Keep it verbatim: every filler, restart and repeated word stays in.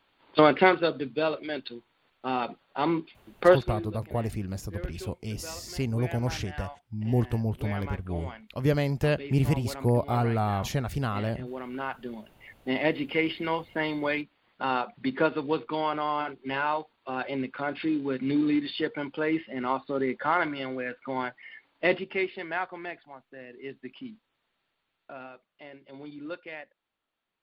So in terms of developmental, uh, I'm portato da quale film è stato preso e se non lo conoscete molto molto male per voi. Ovviamente mi riferisco alla scena finale. Educational, same way, uh, because of what's going on now uh, in the country with new leadership in place and also the economy and where it's going. Education, Malcolm X once said, is the key. Uh, and, and when you look at